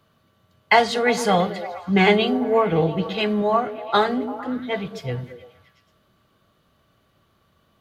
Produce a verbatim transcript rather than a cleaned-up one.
As a result, Manning Wardle became more uncompetitive.